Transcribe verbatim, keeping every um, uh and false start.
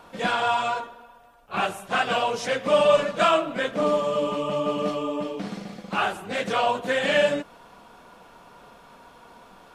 یاد از تلاش گردان بگو، از نجات